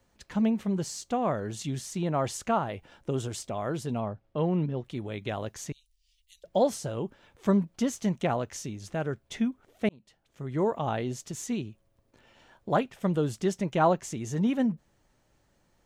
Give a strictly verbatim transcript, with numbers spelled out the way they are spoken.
coming from the stars you see in our sky. Those are stars in our own Milky Way galaxy. And also from distant galaxies that are too faint for your eyes to see. Light from those distant galaxies and even